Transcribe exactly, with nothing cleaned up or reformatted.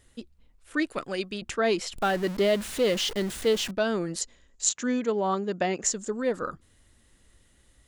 frequently be traced by the dead fish and fish bones strewed along the banks of the river.